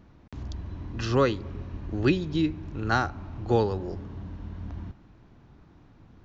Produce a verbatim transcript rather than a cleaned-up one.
джой выйди на голову